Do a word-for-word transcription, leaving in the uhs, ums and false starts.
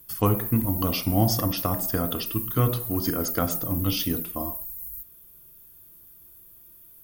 Es folgten Engagements am Staatstheater Stuttgart, wo sie als Gast engagiert war.